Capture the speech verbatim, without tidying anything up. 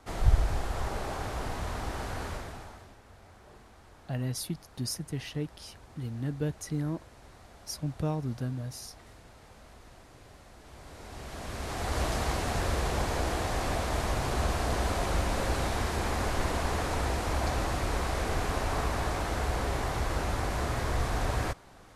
À la suite de cet échec, les Nabatéens s'emparent de Damas.